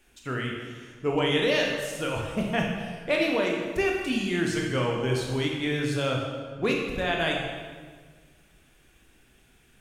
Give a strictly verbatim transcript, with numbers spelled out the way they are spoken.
the way it is. So anyway, fifty years ago this week is a week that I